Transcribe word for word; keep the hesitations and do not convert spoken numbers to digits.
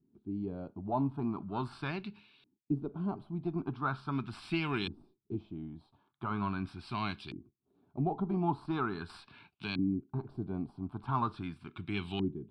the, uh, the one thing that was said is that perhaps we didn't address some of the serious issues going on in society. And what could be more serious than accidents and fatalities that could be avoided?